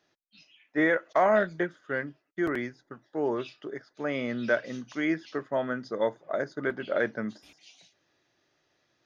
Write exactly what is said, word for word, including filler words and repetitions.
There are different theories proposed to explain the increased performance of isolated items.